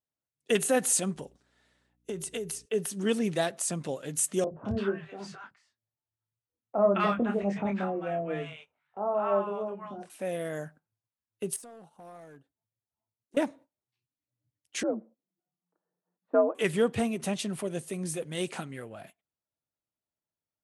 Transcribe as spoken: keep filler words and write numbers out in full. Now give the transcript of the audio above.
It's that simple. It's it's it's really that simple. It's the alternative Alternative sucks. sucks. Oh, Oh, nothing's gonna nothing's gonna come my come my way. way. Oh, the Oh, the world's world's not fair. It's so hard. Yeah, true. true. So if you're paying attention for the things that may come your way